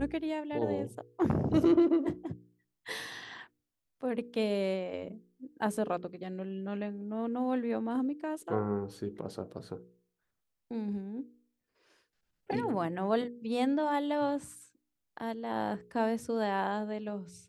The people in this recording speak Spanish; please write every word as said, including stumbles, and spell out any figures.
No quería hablar oh. de eso. Porque hace rato que ya no, no, le, no, no volvió más a mi casa. Ah, sí, pasa, pasa. Uh-huh. Pero y... bueno, volviendo a los a las cabezudeadas de los